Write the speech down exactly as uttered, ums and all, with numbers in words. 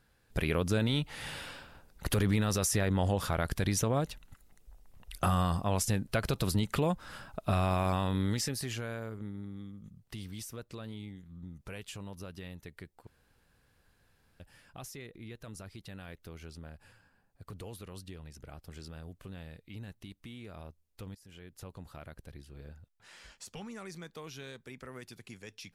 prirodzený, ktorý by nás asi aj mohol charakterizovať. A, a vlastne takto to vzniklo. A myslím si, že tých vysvetlení, prečo noc za deň, tak asi je, je tam zachytené aj to, že sme ako dosť rozdielni s bratom, že sme úplne iné typy a to myslím, že celkom charakterizuje. Spomínali sme to, že pripravujete taký väčší